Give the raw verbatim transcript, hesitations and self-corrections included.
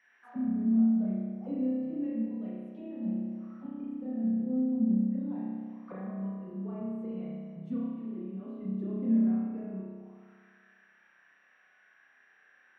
And then, uh, like, in this timid mo like, scared, like, "What is that that's falling from the sky?" Grandma goes, "It's white sand," jokingly, you know, she's joking around because it was